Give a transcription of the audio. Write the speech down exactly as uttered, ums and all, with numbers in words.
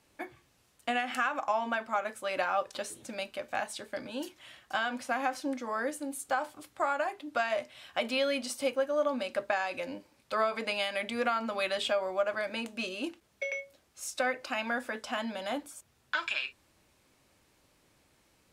And I have all my products laid out just to make it faster for me, um, because I have some drawers and stuff of product, but ideally just take like a little makeup bag and throw everything in, or do it on the way to the show or whatever it may be. Start timer for ten minutes. Okay.